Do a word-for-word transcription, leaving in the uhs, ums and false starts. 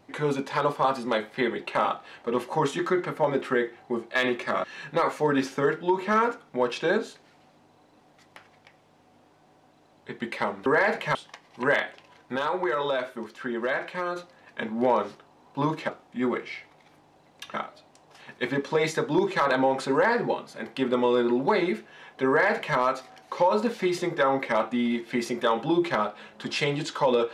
because the Tanophast is my favorite cat, but of course you could perform the trick with any cat. Now for this third blue cat, watch this. It becomes red cat, red. Now we are left with three red cats and one blue cat, you wish. Cat. If you place the blue cat amongst the red ones and give them a little wave, the red cat cause the facing down cat, the facing down blue cat, to change its color